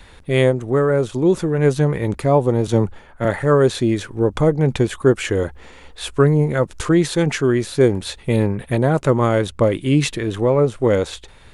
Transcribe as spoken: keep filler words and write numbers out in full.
And whereas Lutheranism and Calvinism are heresies repugnant to Scripture, springing up three centuries since and anathematized by East as well as West,